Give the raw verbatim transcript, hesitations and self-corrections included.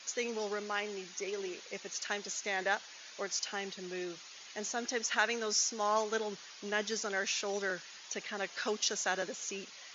This thing will remind me daily if it's time to stand up or it's time to move. And sometimes having those small little nudges on our shoulder to kind of coach us out of the seat